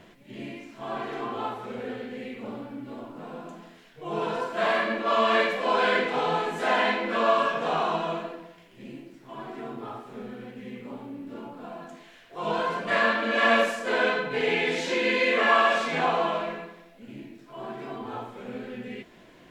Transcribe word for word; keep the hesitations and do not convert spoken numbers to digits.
Itt hagyom a földi gondokat, ott fenn majd folyton zeng a dal. Itt hagyom a földi gondokat, ott nem lesz többé sírás, jaj. Itt hagyom a földi